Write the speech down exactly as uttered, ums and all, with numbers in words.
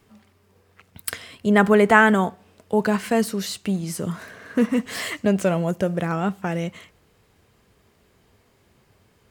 In napoletano o caffè sospiso. Non sono molto brava a fare